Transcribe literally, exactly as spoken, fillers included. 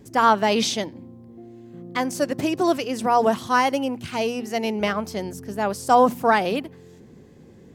starvation. And so the people of Israel were hiding in caves and in mountains because they were so afraid.